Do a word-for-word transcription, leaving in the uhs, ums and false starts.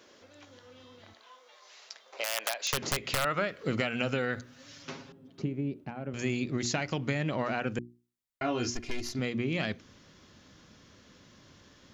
And that should take care of it. We've got another T V out of the recycle bin or out of the pile, as the case may be. I